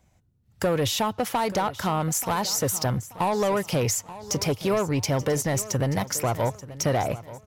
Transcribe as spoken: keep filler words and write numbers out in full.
Go to shopify.com slash system, all lowercase, to take your retail business to the next level today.